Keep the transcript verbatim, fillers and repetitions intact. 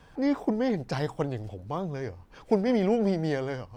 นี่คุณไม่เห็นใจคนอย่างผมบ้างเลยเหรอคุณไม่มีลูกมีเมียเลยเหรอ